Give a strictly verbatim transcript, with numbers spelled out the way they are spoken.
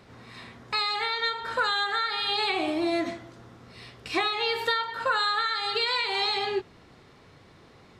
And I'm crying, can't stop crying.